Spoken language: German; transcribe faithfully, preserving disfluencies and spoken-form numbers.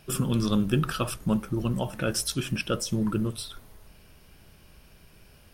von unseren Windkraftmonteuren oft als Zwischenstation genutzt.